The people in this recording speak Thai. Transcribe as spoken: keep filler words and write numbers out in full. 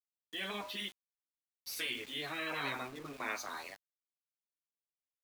นี่รอบที่สี่ที่ห้าได้แล้วมั้งที่มึงมาสายอ่ะ